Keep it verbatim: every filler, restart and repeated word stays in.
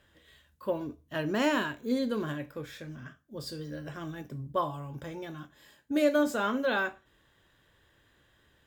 kom, är med i de här kurserna och så vidare. Det handlar inte bara om pengarna. Medan andra